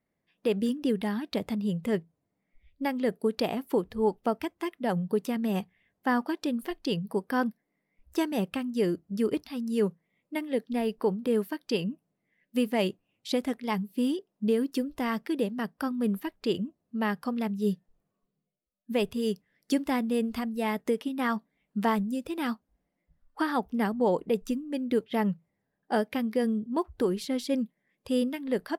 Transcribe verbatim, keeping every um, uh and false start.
để biến điều đó trở thành hiện thực. Năng lực của trẻ phụ thuộc vào cách tác động của cha mẹ vào quá trình phát triển của con. Cha mẹ can dự dù ít hay nhiều, năng lực này cũng đều phát triển. Vì vậy, sẽ thật lãng phí nếu chúng ta cứ để mặc con mình phát triển mà không làm gì. Vậy thì, chúng ta nên tham gia từ khi nào và như thế nào? Khoa học não bộ đã chứng minh được rằng, ở càng gần mốc tuổi sơ sinh thì năng lực hấp